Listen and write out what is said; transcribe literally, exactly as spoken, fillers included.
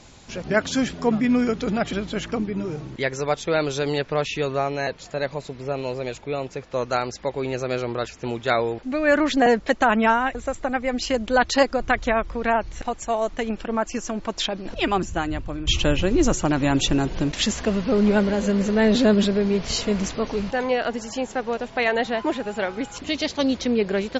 Jak coś kombinują, to znaczy, że coś kombinują. Jak zobaczyłem, że mnie prosi o dane czterech osób ze mną zamieszkujących, to dałem spokój i nie zamierzam brać w tym udziału. Były różne pytania. Zastanawiam się, dlaczego takie akurat, po co te informacje są potrzebne. Nie mam zdania, powiem szczerze, nie zastanawiałam się nad tym. Wszystko wypełniłam razem z mężem, żeby mieć święty spokój. Dla mnie od dzieciństwa było to wpajane, że muszę to zrobić. Przecież to niczym nie grozi, to